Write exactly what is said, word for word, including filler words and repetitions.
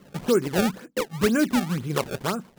Entschuldigen, benötigen Sie noch etwas?